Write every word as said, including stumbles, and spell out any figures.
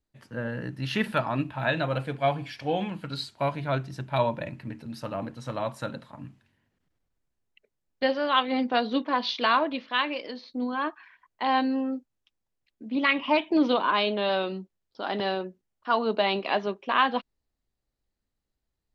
äh, die Schiffe anpeilen, aber dafür brauche ich Strom und für das brauche ich halt diese Powerbank mit dem Solar, mit der Solarzelle dran. Das ist auf jeden Fall super schlau. Die Frage ist nur, ähm, wie lang hält denn so eine, so eine Powerbank? Also klar, du